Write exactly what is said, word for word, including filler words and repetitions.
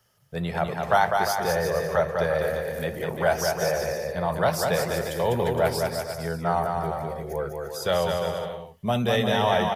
Then you have you a have practice, practice day, or a prep day, maybe a rest day. day. And on rest day, you're totally resting. You're not doing any work. So Monday now, I